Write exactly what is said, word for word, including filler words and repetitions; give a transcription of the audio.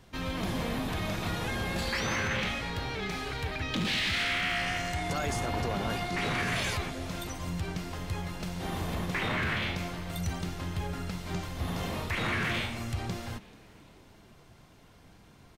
大したことはない。